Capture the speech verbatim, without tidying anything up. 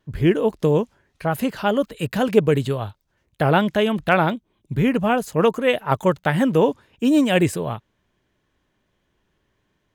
ᱵᱷᱤᱲ ᱚᱠᱛᱚ ᱴᱨᱟᱯᱷᱤᱠ ᱦᱟᱞᱚᱛ ᱮᱠᱟᱞ ᱜᱮ ᱵᱟᱹᱲᱤᱡᱚᱜᱼᱟ ᱾ ᱴᱟᱲᱟᱝ ᱛᱟᱭᱚᱢ ᱴᱟᱲᱟᱝ ᱵᱷᱤᱲᱼᱵᱷᱟᱲ ᱥᱚᱲᱚᱠ ᱨᱮ ᱟᱠᱚᱴ ᱛᱟᱦᱮᱱ ᱫᱚ ᱤᱧᱤᱧ ᱟᱹᱲᱤᱥᱚᱜᱼᱟ ᱾